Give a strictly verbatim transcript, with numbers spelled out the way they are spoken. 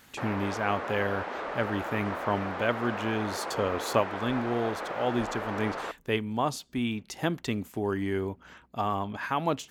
opportunities out there, everything from beverages to sublinguals to all these different things. They must be tempting for you. Um, how much